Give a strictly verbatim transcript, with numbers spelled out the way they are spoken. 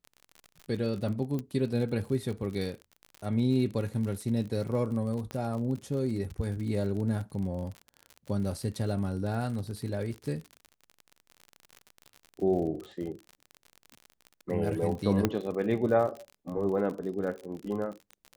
pero tampoco quiero tener prejuicios porque a mí, por ejemplo, el cine de terror no me gustaba mucho y después vi algunas como Cuando acecha la maldad, no sé si la viste, Uh, sí. en Me, me gustó Argentina. mucho esa película, muy buena película argentina.